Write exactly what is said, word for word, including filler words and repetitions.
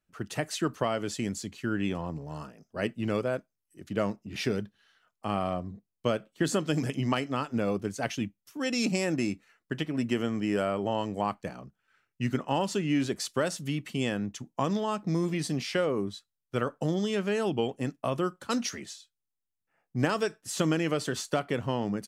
protects your privacy and security online, right? You know that? If you don't, you should. Um, but here's something that you might not know that's actually pretty handy, particularly given the uh, long lockdown. You can also use ExpressVPN to unlock movies and shows that are only available in other countries. Now that so many of us are stuck at home, it's